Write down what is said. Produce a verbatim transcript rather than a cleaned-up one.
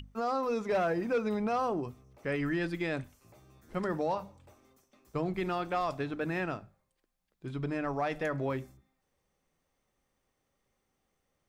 know this guy. He doesn't even know. Okay, here he is again. Come here, boy. Don't get knocked off. There's a banana. There's a banana right there, boy.